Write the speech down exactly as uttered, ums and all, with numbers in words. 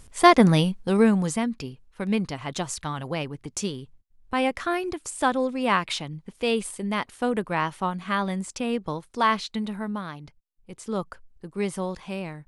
Suddenly, the room was empty, for Minta had just gone away with the tea. By a kind of subtle reaction, the face in that photograph on Hallin's table flashed into her mind. Its look, the grizzled hair,